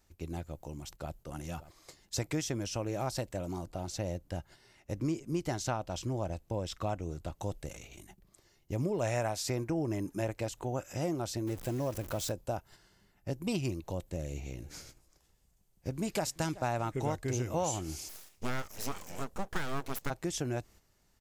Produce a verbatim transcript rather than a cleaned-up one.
näkökulmasta katsoen. Ja se kysymys oli asetelmaltaan se, että, että mi, miten saataisiin nuoret pois kaduilta koteihin. Ja mulle heräsi siinä duunin merkeissä, kun hengasin niiden nuorten kanssa, että, että mihin koteihin? Että mikäs tämän päivän Hyvä koti kysymys. On? Ja, ja kukaan on oikeastaan kysynyt, että